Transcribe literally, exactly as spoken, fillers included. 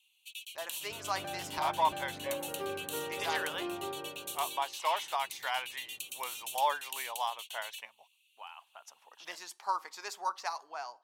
that if things like this happen... I bought Paris Campbell. Exactly. Did you really? Uh, my star stock strategy was largely a lot of Paris Campbell. Wow, that's unfortunate. This is perfect. So this works out well.